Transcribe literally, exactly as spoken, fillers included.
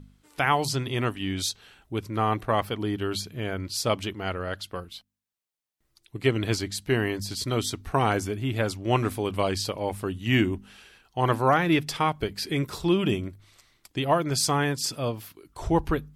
thousand interviews with nonprofit leaders and subject matter experts. Well, given his experience, it's no surprise that he has wonderful advice to offer you on a variety of topics, including the art and the science of corporate